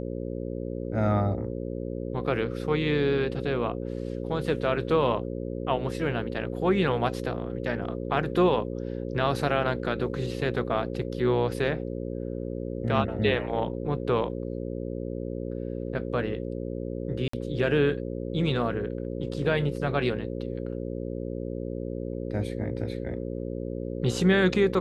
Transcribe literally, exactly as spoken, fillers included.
うん。わかる？そういう、例えば、コンセプトあると、あ、面白いな、みたいな、こういうのを待ってた、みたいな、あると、なおさらなんか独自性とか適応性があって、うんうん、もう、もっと、やっぱり、やる意味のある生きがいにつながるよねっていう。確かに確かに。三島由紀夫と